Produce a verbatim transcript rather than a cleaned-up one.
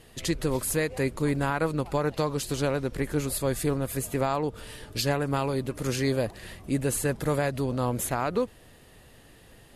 iz čitavog sveta i koji naravno, pored toga što žele da prikažu svoj film na festivalu, žele malo i da prožive i da se provedu u Novom Sadu.